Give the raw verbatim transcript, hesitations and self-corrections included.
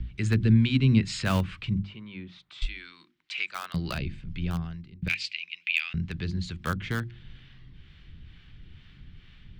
is that the meeting itself continues to take on a life beyond investing and beyond the business of Berkshire.